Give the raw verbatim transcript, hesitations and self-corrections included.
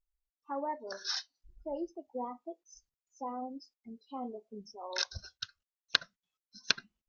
However, praised the graphics, sound, and camera control.